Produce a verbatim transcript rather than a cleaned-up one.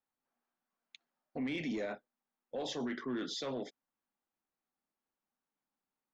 Hamidiya also recruited several